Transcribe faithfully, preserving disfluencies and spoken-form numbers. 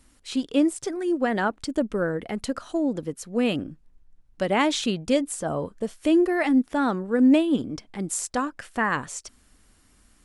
She instantly went up to the bird and took hold of its wing. But as she did so, the finger and thumb remained and stuck fast.